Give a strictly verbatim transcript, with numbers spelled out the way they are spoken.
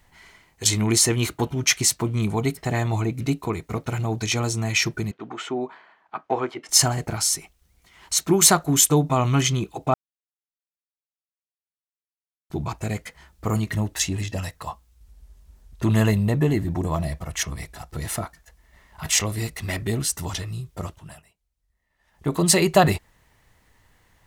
Řinuly se v nich potůčky spodní vody, které mohly kdykoliv protrhnout železné šupiny tubusů a pohltit celé trasy. Z průsaků stoupal mlžný opár baterek proniknout příliš daleko. Tunely nebyly vybudované pro člověka, to je fakt. A člověk nebyl stvořený pro tunely. Dokonce i tady.